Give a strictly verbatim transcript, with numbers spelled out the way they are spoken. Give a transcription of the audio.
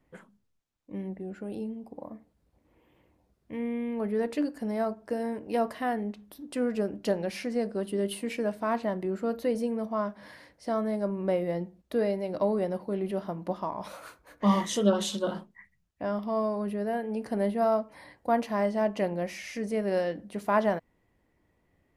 嗯，比如说英国。嗯，我觉得这个可能要跟要看，就是整整个世界格局的趋势的发展。比如说最近的话，像那个美元对那个欧元的汇率就很不好，哦，是的，是的。然后我觉得你可能需要观察一下整个世界的就发展。